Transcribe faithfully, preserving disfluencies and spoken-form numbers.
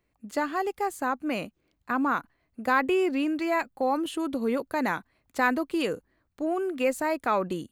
ᱡᱟᱦᱟᱸ ᱞᱮᱠᱟ ᱥᱟᱵ ᱢᱮ ᱟᱢᱟᱜ ᱜᱟᱺᱰᱤ ᱨᱤᱱ ᱨᱮᱭᱟᱜ ᱠᱚᱢ ᱥᱩᱫᱽ ᱦᱳᱭᱳᱜ ᱠᱟᱱᱟ ᱪᱟᱸᱫᱳᱠᱤᱭᱟᱹ ᱯᱩᱱ ᱜᱮᱥᱟᱭ ᱠᱟᱹᱣᱰᱤ ᱾